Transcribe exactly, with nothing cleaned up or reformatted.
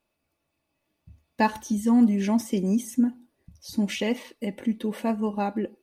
Partisan du jansénisme, son chef est plutôt favorable